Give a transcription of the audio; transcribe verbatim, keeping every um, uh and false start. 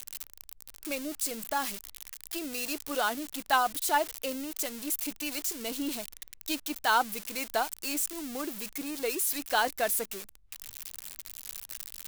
ਮੈਨੂੰ ਚਿੰਤਾ ਹੈ ਕੀ ਮੇਰੀ ਪੁਰਾਣੀ ਕਿਤਾਬ ਸ਼ਾਇਦ ਇੰਨੀ ਚੰਗੀ ਸਥਿਤੀ ਵਿੱਚ ਨਹੀਂ ਹੈ ਕੀ ਕਿਤਾਬ ਵਿਕਰੇਤਾ ਇਸ ਨੂੰ ਮੁੜ ਵਿਕਰੀ ਲਈ ਸਵੀਕਾਰ ਕਰ ਸਕੇ।